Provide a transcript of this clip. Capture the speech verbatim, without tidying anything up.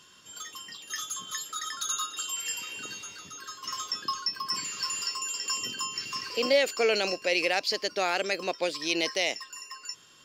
Είναι εύκολο να μου περιγράψετε το άρμεγμα πώς γίνεται?